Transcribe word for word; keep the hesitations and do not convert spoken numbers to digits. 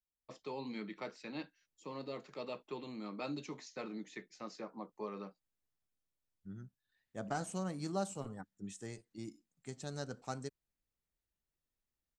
adapte olmuyor birkaç sene. Sonra da artık adapte olunmuyor. Ben de çok isterdim yüksek lisans yapmak bu arada. Hı hı. Ya ben sonra yıllar sonra yaptım işte. E, geçenlerde pandemi